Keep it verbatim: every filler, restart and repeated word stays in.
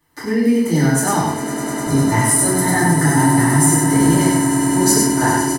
분리되어서 낯선 사람과 나왔을 때의 모습과